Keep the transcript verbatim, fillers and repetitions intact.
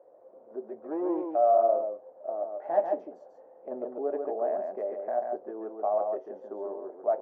the degree of uh, patchiness in the political landscape has to do with politicians who are reflecting